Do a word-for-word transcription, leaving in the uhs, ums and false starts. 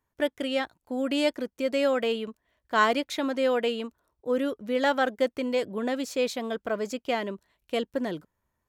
പ്രക്രിയ കൂടിയ കൃത്യതയോടെയും കാര്യക്ഷമതയോടെയും ഒരു വിളവർഗ്ഗത്തിന്റെ ഗുണവിശേഷങ്ങൾ പ്രവചിക്കാനും കെൽപ് നൽകും.